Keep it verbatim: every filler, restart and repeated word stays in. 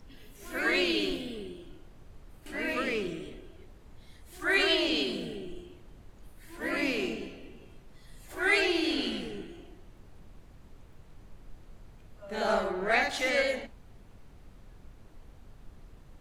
Free, free, free, free, free. The wretched